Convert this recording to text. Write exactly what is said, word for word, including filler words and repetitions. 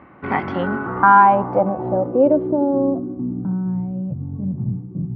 thirteen. I didn't feel beautiful.